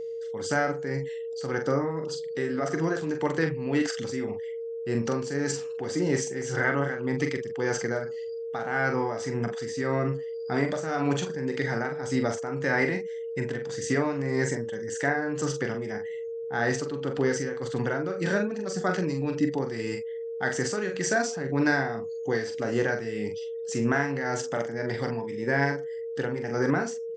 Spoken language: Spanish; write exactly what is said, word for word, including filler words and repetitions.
esforzarte, sobre todo el básquetbol es un deporte muy explosivo, entonces pues sí, es, es raro realmente que te puedas quedar parado, haciendo una posición. A mí me pasaba mucho que tenía que jalar así bastante aire entre posiciones, entre descansos, pero mira, a esto tú te puedes ir acostumbrando y realmente no hace falta ningún tipo de accesorio, quizás alguna pues playera de sin mangas para tener mejor movilidad, pero mira, lo demás